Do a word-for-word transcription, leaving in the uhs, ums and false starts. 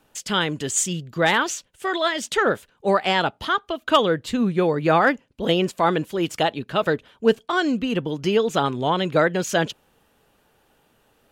It's time to seed grass, fertilize turf, or add a pop of color to your yard. Blaine's Farm and Fleet's got you covered with unbeatable deals on lawn and garden essentials.